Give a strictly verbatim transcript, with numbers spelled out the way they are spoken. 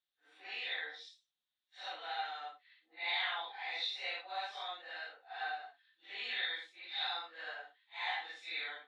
leaders to love. Now, as you said, what's on the uh, leaders become the atmosphere.